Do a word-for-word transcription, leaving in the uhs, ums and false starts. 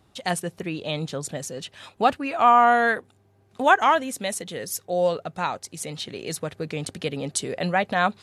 as the three angels message. What we are, what are these messages all about, essentially, is what we're going to be getting into. And right now,